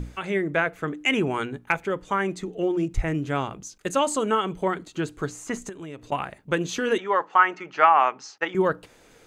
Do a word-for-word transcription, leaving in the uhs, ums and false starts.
not hearing back from anyone after applying to only ten jobs. It's also not important to just persistently apply, but ensure that you are applying to jobs that you are